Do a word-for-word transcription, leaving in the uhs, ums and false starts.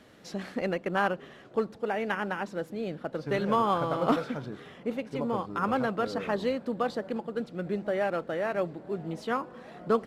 انا كنهار قلت تقول علينا عندنا عشر سنين خاطر تيلمون ايفيكتيفمون عملنا برشا حاجات وبرشا كما قلت انت ما بين طياره وطياره وبوكو دو ميسيون دونك